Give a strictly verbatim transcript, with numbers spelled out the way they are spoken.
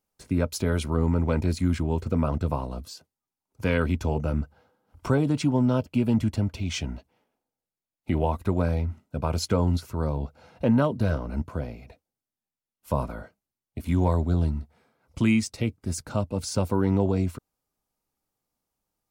to the upstairs room and went as usual to the Mount of Olives. There he told them, "Pray that you will not give in to temptation." He walked away, about a stone's throw, and knelt down and prayed. "Father, if you are willing, please take this cup of suffering away from me."